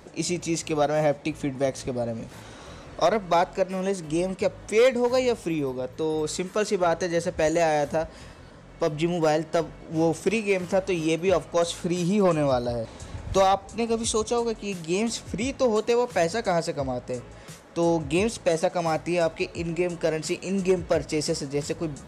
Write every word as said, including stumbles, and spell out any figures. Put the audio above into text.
इसी चीज़ के बारे में, हैप्टिक फीडबैक्स के बारे में। और अब बात करने वाले इस गेम क्या पेड होगा या फ्री होगा। तो सिंपल सी बात है, जैसे पहले आया था पबजी मोबाइल तब वो फ्री गेम था, तो ये भी ऑफकोर्स फ्री ही होने वाला है। तो आपने कभी सोचा होगा कि गेम्स फ्री तो होते, वो पैसा कहाँ से कमाते हैं। तो गेम्स पैसा कमाती है आपके इन गेम करेंसी, इन गेम परचेसेस। जैसे कोई